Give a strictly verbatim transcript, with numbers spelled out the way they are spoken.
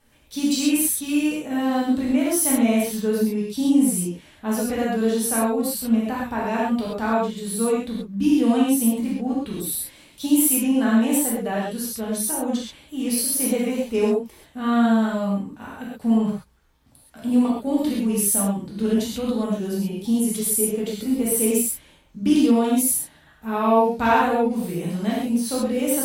que diz que uh, no primeiro semestre de dois mil e quinze, as operadoras de saúde suplementar pagaram um total de dezoito bilhões em tributos que incidem na mensalidade dos planos de saúde, e isso se reverteu uh, uh, com, em uma contribuição durante todo o ano de dois mil e quinze de cerca de trinta e seis bilhões ao, para o governo, né? E sobre esse